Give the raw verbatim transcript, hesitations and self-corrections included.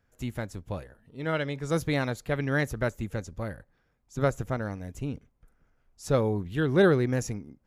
defensive player. You know what I mean? Because let's be honest, Kevin Durant's the best defensive player. He's the best defender on that team. So you're literally missing